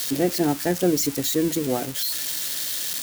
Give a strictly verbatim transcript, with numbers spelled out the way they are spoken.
drets en el cas de licitacions iguals.